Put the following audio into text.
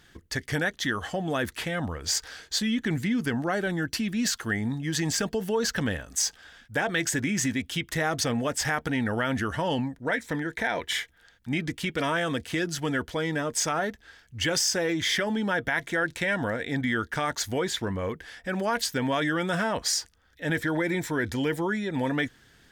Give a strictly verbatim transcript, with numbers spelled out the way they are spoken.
to connect to your home live cameras so you can view them right on your T V screen using simple voice commands. That makes it easy to keep tabs on what's happening around your home right from your couch. Need to keep an eye on the kids when they're playing outside? Just say, "Show me my backyard camera" into your Cox voice remote and watch them while you're in the house. And if you're waiting for a delivery and want to make